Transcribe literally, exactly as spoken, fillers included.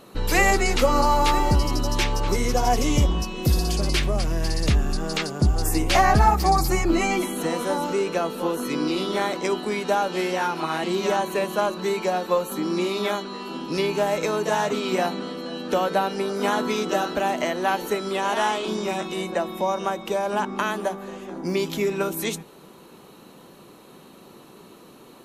Baby girl, we got here. Se ela fosse minha, se essas brigas fossem minha, eu cuidava e amaria. Se essas brigas fossem minha, nigga, eu daria toda a minha vida pra ela ser minha rainha. E da forma que ela anda, me quilou.